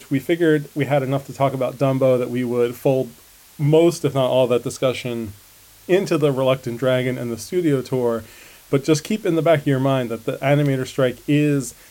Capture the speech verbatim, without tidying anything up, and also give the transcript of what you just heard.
We figured we had enough to talk about Dumbo that we would fold most, if not all, of that discussion into the Reluctant Dragon and the studio tour. But just keep in the back of your mind that the animator strike is